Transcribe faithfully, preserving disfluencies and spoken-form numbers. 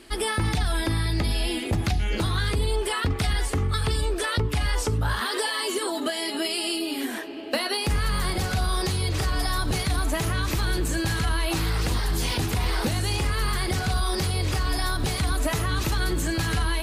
I got all I need. No, I ain't got cash, I ain't got cash, but I got you, baby. Baby, I don't need dollar bills to have fun tonight. Baby, I don't need dollar bills to have fun tonight.